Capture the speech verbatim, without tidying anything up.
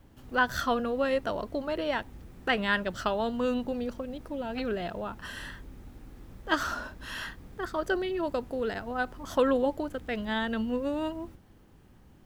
รักเขานะเว้ยแต่ว่ากูไม่ได้อยากแต่งงานกับเขาอ่ะมึงกูมีคนที่กูรักอยู่แล้วอ่ะแต่แต่เขาจะไม่อยู่กับกูแล้วอ่ะเพราะเขารู้ว่ากูจะแต่งงานนะมึง